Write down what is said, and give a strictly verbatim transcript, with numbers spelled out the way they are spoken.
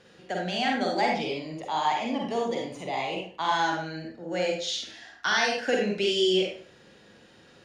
the man, the legend, uh, in the building today, um, which I couldn't be